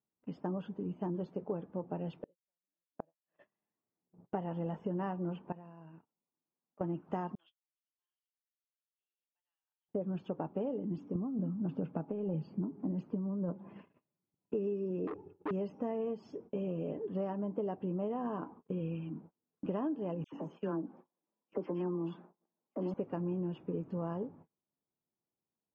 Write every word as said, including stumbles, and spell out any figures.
que estamos utilizando este cuerpo para, para, para relacionarnos, para conectarnos, hacer nuestro papel en este mundo, nuestros papeles, ¿no? En este mundo. Y, y esta es eh, realmente la primera eh, gran realización que tenemos en este camino espiritual,